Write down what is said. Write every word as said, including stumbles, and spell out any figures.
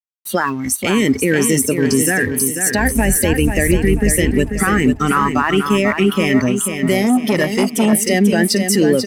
flowers, and irresistible desserts. Start by saving thirty-three percent with Prime on all body care and candles. Then get a fifteen stem bunch of tulips